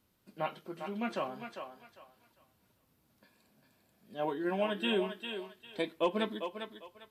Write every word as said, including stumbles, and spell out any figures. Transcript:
not to put too much on. Now what you're going to want to do, take, open up your, open up your, open up